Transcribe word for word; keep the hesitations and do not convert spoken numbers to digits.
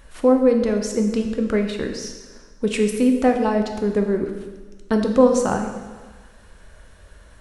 Four windows in deep embrasures, which received their light through the roof, and a bullseye.